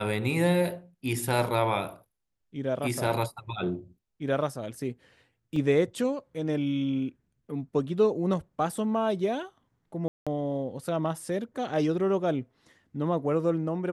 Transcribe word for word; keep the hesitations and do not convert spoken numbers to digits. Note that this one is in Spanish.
Avenida Izarraba- Irarrázaval. Izarrazabal. Irarrázaval, sí. Y de hecho, en el, un poquito, unos pasos más allá, como, o sea, más cerca, hay otro local. No me acuerdo el nombre